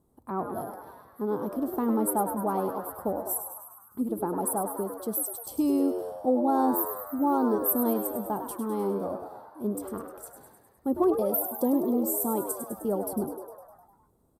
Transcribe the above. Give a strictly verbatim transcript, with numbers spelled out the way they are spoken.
outlet. And I could have found myself way off course. I could have found myself with just two or worse, one sides of that triangle intact. My point is, don't lose sight of the ultimate